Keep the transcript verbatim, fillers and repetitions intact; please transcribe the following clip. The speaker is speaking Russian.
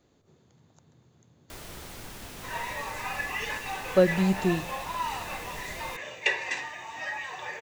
побитый